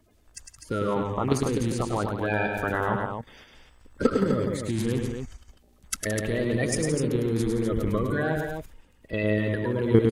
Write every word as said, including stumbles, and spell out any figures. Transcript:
So I'm just going to do something like that for now. Excuse me. Okay, the next thing we're going to do is we're going to go up to MoGraph, and we're going to go